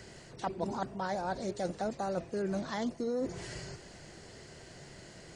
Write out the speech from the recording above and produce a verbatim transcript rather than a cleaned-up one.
tập bằng ọt bài ọt ấy chẳng tới ta là từ nâng ánh cứ